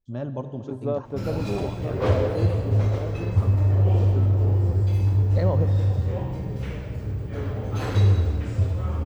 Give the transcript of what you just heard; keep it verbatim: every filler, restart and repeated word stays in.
شمال برضو مش هتنجح بالظبط، في تاخد الموضوع يعني. شمال كويس ومهاجم. ايوه